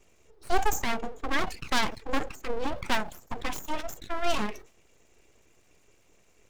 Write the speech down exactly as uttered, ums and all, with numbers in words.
He decided to write Clark to look for new clubs to pursue his career.